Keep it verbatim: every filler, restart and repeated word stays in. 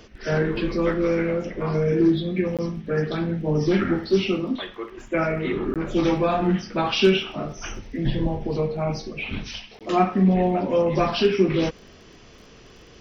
در کتاب لزوم که اون دقیقا این واضح گفته شده در خداوند بخشش هست، این که ما خدا ترس باشیم. وقتی ما بخشش رو داریم